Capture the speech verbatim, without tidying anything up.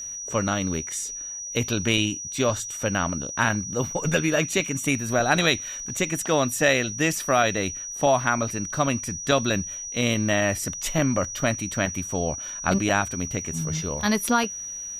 for nine weeks. It'll be just phenomenal, and they'll be like chicken's teeth as well. Anyway, the tickets go on sale this Friday for Hamilton, coming to Dublin in uh, September twenty twenty-four. I'll be after me tickets for sure. And it's like